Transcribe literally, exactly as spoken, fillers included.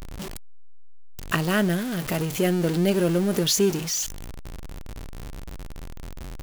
a Lana acariciando el negro lomo de Osiris.